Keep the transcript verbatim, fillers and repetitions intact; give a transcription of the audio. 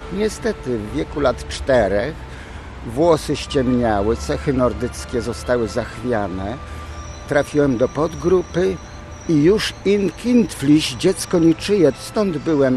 Niestety w wieku lat czterech włosy ściemniały, cechy nordyckie zostały zachwiane. Trafiłem do podgrupy i już in Kindfliś, dziecko niczyje, stąd byłem